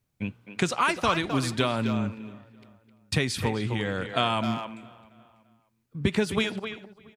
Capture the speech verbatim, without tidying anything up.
because I thought it was done tastefully here. Um, because we